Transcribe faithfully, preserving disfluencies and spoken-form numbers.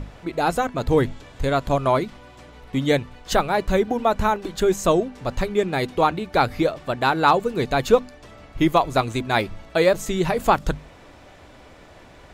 bị đá rát mà thôi, Therathon nói. Tuy nhiên, chẳng ai thấy Bumathan bị chơi xấu và thanh niên này toàn đi cà khịa và đá láo với người ta trước. Hy vọng rằng dịp này, a ép xê hãy phạt thật